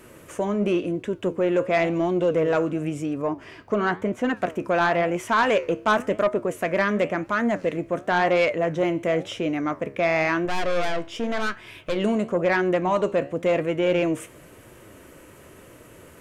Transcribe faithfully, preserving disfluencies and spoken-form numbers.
fondi in tutto quello che è il mondo dell'audiovisivo, con un'attenzione particolare alle sale, e parte proprio questa grande campagna per riportare la gente al cinema, perché andare al cinema è l'unico grande modo per poter vedere un film